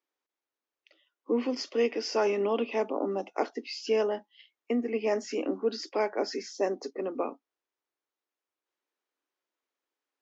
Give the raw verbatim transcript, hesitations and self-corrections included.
Hoeveel sprekers zou je nodig hebben om met artificiële intelligentie een goede spraakassistent te kunnen bouwen?